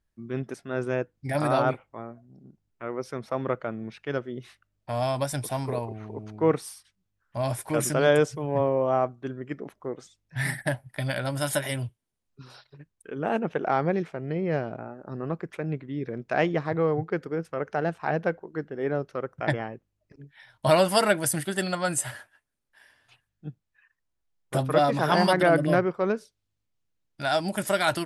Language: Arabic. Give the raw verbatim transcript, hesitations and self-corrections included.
بنت اسمها ذات. جامد اه قوي. عارف عارف. باسم سمرة كان مشكلة فيه. اه باسم اوف سمرة اوف و كورس. اه اوف كان كورس النت. طالع اسمه عبد المجيد اوف كورس. كان ده مسلسل حلو. لا انا في الاعمال الفنيه انا ناقد فني كبير. انت اي حاجه ممكن تكون اتفرجت عليها في حياتك ممكن تلاقيني أنا اتفرجت عليها عادي. وانا بتفرج بس مشكلتي ان انا بنسى. ما طب بقى اتفرجتش على اي محمد حاجه رمضان. اجنبي خالص. لا ممكن اتفرج على